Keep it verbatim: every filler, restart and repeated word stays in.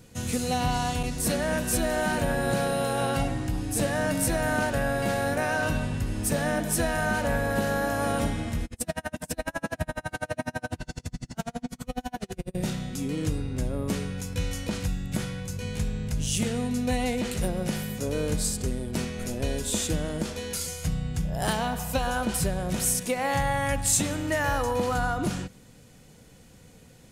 You make a first impression. I found I'm scared, you know I'm